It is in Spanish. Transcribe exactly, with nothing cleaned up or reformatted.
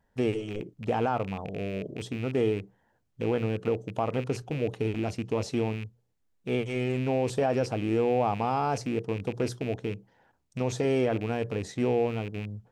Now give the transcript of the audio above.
de, de alarma o, o signos de, de, bueno, de preocuparme, pues como que la situación eh, no se haya salido a más y de pronto pues como que, no sé, alguna depresión, algún